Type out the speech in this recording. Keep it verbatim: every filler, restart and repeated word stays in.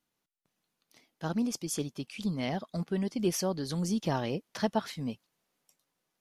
Parmi les spécialités culinaires, on peut noter des sortes de zongzi carrés, très parfumés.